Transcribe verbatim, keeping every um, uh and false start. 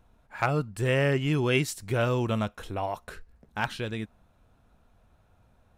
How dare you waste gold on a clock? Actually, I think it